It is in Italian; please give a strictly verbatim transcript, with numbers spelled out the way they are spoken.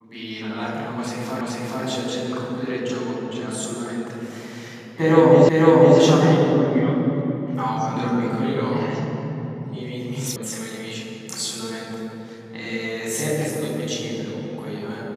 La prima cosa che fa, se faccio c'è di concludere il gioco, cioè assolutamente. Però, però diciamo. No, quando ero piccolino i miei insieme ai miei amici, assolutamente. È sempre stato un piacere comunque io, eh.